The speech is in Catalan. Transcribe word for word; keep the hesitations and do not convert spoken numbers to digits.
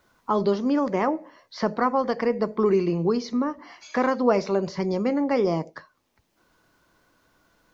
El dos mil deu s'aprova el Decret de Plurilingüisme que redueix l'ensenyament en gallec.